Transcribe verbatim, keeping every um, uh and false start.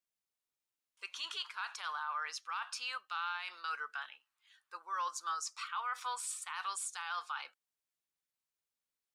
The Kinky Cocktail Hour is brought to you by Motor Bunny, the world's most powerful saddle-style vibe.